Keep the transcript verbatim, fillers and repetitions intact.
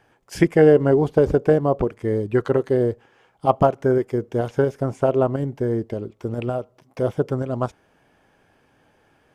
Sí que me gusta ese tema porque yo creo que aparte de que te hace descansar la mente y te, tenerla, te hace tenerla más